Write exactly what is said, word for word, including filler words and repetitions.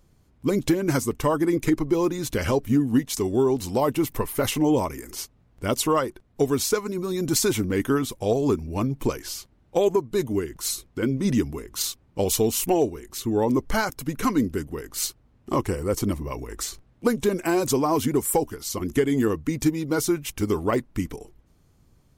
LinkedIn has the targeting capabilities to help you reach the world's largest professional audience. That's right. Over seventy million decision makers all in one place. All the big wigs, then medium wigs. Also small wigs who are on the path to becoming big wigs. Okay, that's enough about wigs. LinkedIn Ads allows you to focus on getting your B two B message to the right people.